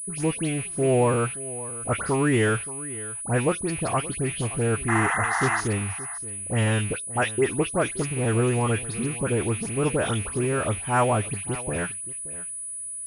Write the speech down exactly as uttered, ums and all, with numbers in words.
looking for a career, I looked into occupational therapy assisting, and I, it looked like something I really wanted to do, but it was a little bit unclear of how I could get there.